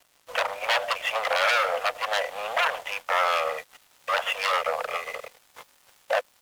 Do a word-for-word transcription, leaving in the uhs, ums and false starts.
terminante y sin grado, no tiene ningún tipo de, de asidero. Eh,